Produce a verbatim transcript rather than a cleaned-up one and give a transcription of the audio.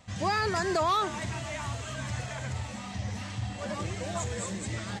哇，轮到。